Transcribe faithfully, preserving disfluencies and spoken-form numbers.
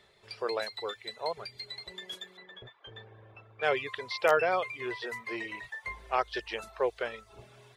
for lamp working only. Now you can start out using the oxygen propane